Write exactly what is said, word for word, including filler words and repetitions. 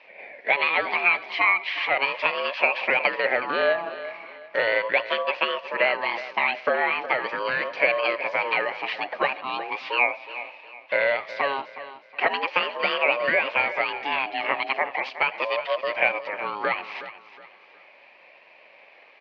when I was at church, and I attended a church for another year, uh, back in the phase where I was twenty-five, that was a long time ago because I never officially quit all this year. Uh, so, coming to faith later in life, I was like, damn, you have a different perspective than people who've had it their whole life.